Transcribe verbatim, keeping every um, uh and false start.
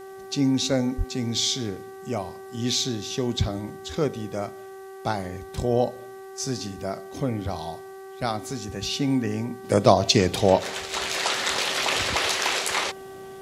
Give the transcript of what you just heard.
今生今世要一世修成，彻底的摆脱自己的困扰，让自己的心灵得到解脱。